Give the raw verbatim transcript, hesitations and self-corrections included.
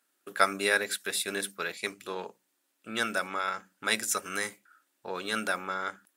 cambiar expresiones, por ejemplo, ñandama, maikzane o ñandama,